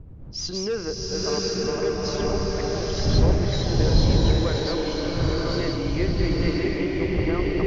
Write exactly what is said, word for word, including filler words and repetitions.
Senned ɣef tebɣiḍ tesɛuḍ akken teqṣeḍ isefra-s yettwarnaw inadiyen, inadiyen tuqqna